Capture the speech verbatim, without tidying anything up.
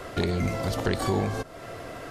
Dude, that's pretty cool.